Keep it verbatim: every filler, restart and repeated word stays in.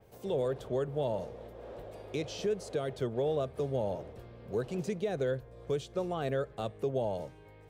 floor toward wall. It should start to roll up the wall. Working together, push the liner up the wall.